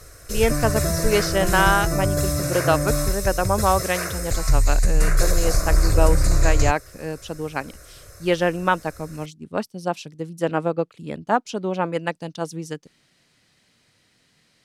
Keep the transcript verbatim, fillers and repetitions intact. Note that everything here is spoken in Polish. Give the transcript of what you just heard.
Klientka zapisuje się na manikur hybrydowy, który wiadomo ma ograniczenia czasowe. To nie jest tak długa usługa jak przedłużanie. Jeżeli mam taką możliwość, to zawsze, gdy widzę nowego klienta, przedłużam jednak ten czas wizyty.